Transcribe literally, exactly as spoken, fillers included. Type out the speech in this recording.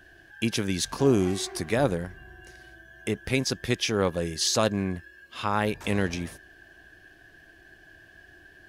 each of these clues together, it paints a picture of a sudden high energy